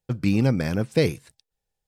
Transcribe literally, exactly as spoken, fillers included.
of being a man of faith.